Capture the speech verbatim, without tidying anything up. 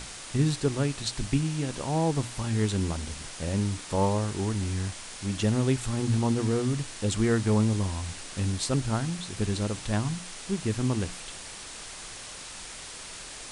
His delight is to be at all the fires in London, and far or near, we generally find him on the road as we are going along, and sometimes, if it is out of town, we give him a lift.